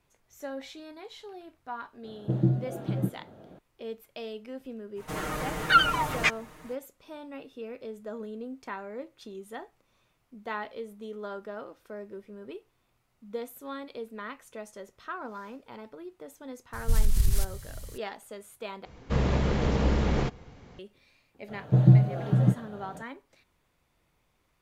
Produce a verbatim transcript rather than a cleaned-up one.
So she initially bought me this pin set. It's a Goofy movie pin set. So this pin right here is the Leaning Tower of Pisa. That is the logo for a Goofy movie. This one is Max dressed as Powerline, and I believe this one is Powerline's logo. Yeah, it says stand up. If not, my favorite Disney song of all time.